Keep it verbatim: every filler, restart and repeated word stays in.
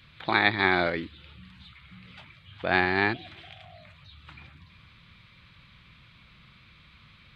ផ្លែហើយបាទ